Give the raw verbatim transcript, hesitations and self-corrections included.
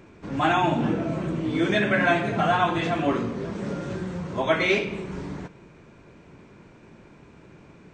మనం యూనియన్ పెట్టడానికి ప్రధాన ఉద్దేశం మూడు. ఒకటి